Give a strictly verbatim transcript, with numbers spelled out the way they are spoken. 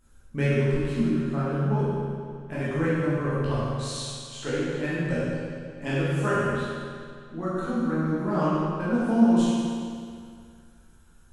made of a peculiar kind of wood, and a great number of planks, straight and bent, and of frames, were covering the ground enough almost